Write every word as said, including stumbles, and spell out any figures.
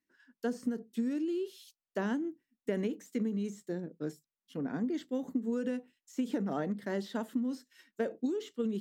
dass natürlich dann der nächste Minister, was schon angesprochen wurde, sich einen neuen Kreis schaffen muss, weil ursprünglich